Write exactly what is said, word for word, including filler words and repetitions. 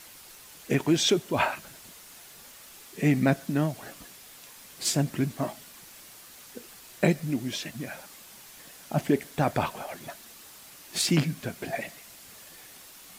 et recevoir. Et maintenant, simplement, aide-nous, Seigneur, avec ta parole, s'il te plaît.